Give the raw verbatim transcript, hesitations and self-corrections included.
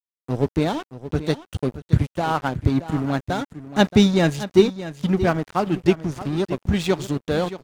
européen, peut-être plus tard un pays plus lointain, un pays invité qui nous permettra de découvrir plusieurs auteurs